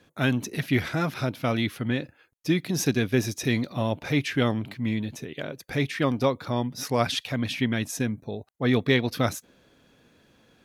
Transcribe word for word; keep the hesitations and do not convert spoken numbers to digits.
And if you have had value from it, do consider visiting our Patreon community at patreon.com slash chemistry made simple, where you'll be able to ask